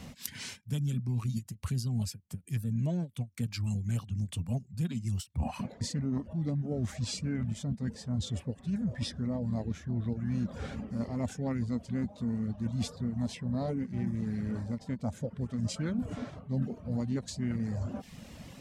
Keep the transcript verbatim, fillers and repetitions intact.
Daniel Bory était présent à cet événement en tant qu'adjoint au maire de Montauban, délégué au sport. C'est le coup d'envoi officiel du Centre d'excellence sportive, puisque là on a reçu aujourd'hui euh, à la fois les athlètes euh, des listes nationales et les athlètes à fort potentiel. Donc on va dire que c'est